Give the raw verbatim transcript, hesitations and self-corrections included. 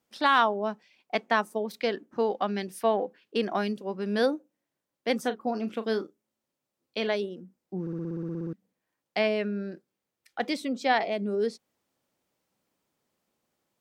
klar over, at der er forskel på, om man får en øjendråbe med benzalkoniumklorid eller en uden. Øhm, og det synes jeg er noget,